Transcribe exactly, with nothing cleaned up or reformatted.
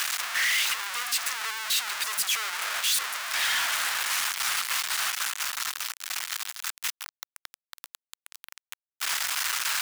Gerçekten benim için yıpratıcı olmaya başladı.